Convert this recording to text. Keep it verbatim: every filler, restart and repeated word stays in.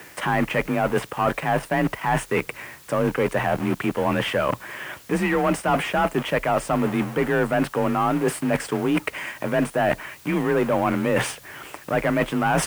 time checking out this podcast. Fantastic. It's always great to have new people on the show. This is your one-stop shop to check out some of the bigger events going on this next week, events that you really don't want to miss. Like I mentioned last